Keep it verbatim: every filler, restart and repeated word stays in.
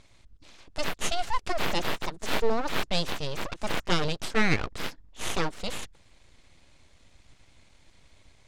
This teasel consists of the smaller species of the scaly crabs, shellfish,